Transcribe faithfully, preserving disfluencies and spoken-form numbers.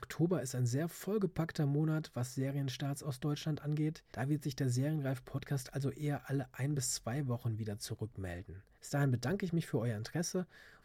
Oktober ist ein sehr vollgepackter Monat, was Serienstarts aus Deutschland angeht. Da wird sich der Serienreif-Podcast also eher alle ein bis zwei Wochen wieder zurückmelden. Bis dahin bedanke ich mich für euer Interesse